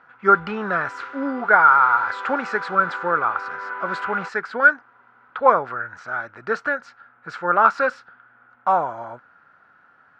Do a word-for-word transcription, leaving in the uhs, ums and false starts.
Your Dinas Ugas, twenty-six wins, four losses. Of his twenty-six wins, twelve are inside the distance. His four losses, all